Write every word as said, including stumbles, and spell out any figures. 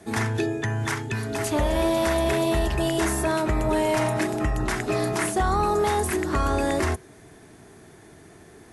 Take me somewhere so mispolite.